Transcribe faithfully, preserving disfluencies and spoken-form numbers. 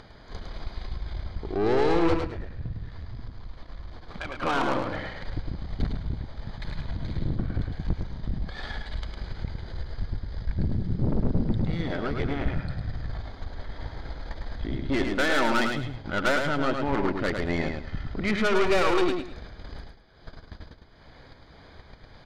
Oh, look at that. Let me climb over there. Yeah, look at that. She's getting down, ain't she? Now that's how much water we're taking in. Would you say we got a leak?